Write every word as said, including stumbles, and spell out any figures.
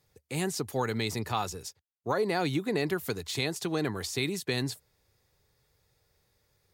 and support amazing causes. Right now, you can enter for the chance to win a Mercedes-Benz